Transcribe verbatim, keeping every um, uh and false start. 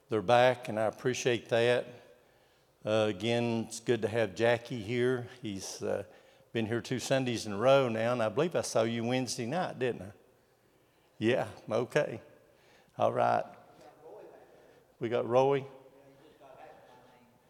they're back, and I appreciate that. Uh, again, it's good to have Jackie here. He's uh, been here two Sundays in a row now, and I believe I saw you Wednesday night, didn't I? Yeah, okay. All right. We got Roy.